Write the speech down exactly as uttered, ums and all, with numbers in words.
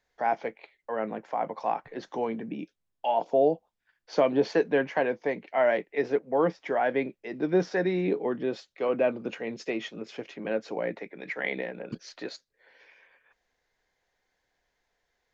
traffic around like five o'clock is going to be awful. So I'm just sitting there trying to think, all right, is it worth driving into the city or just go down to the train station that's fifteen minutes away and taking the train in? And it's just,